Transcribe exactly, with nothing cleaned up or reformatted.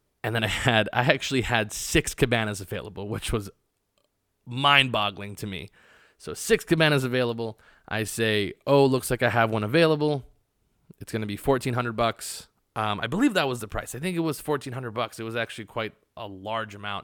And then I had, I actually had six cabanas available, which was mind-boggling to me. So six cabanas available. I say, oh, looks like I have one available. It's going to be fourteen hundred bucks. Um, I believe that was the price. I think it was fourteen hundred bucks. It was actually quite a large amount.